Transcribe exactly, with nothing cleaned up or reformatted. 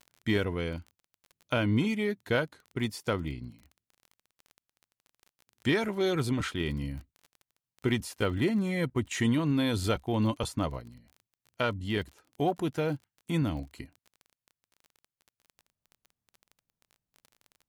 Первое. О мире как представлении. Первое размышление. Представление, подчиненное закону основания. Объект опыта и науки.